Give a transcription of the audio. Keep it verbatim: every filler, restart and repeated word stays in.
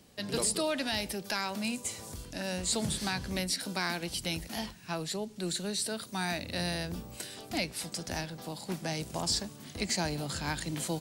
Dat stoorde mij totaal niet. Uh, soms maken mensen gebaren dat je denkt, eh, hou eens op, doe eens rustig. Maar uh, nee, ik vond het eigenlijk wel goed bij je passen. Ik zou je wel graag in de volgende